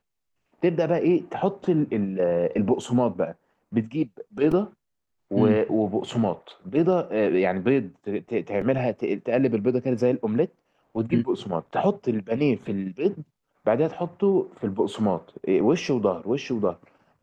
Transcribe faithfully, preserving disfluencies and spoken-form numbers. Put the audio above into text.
تبدا بقى ايه تحط ال- ال- البقسماط بقى. بتجيب بيضه امم. و- وبقسماط. بيضه آه، يعني بيض ت- ت- تعملها ت- تقلب البيضه كده زي الاومليت، وتجيب بقسماط تحط البانيه في البيض، بعدها تحطه في البقسماط، إيه، وش وظهر وش وظهر.